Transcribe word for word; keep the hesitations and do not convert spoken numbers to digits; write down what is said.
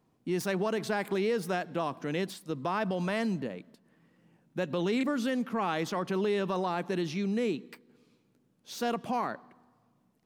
You say, what exactly is that doctrine? It's the Bible mandate that believers in Christ are to live a life that is unique, set apart,